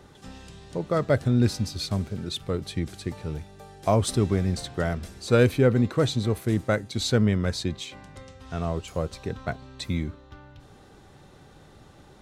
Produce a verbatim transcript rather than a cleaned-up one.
or go back and listen to something that spoke to you particularly. I'll still be on Instagram, so if you have any questions or feedback, just send me a message and I'll try to get back to you.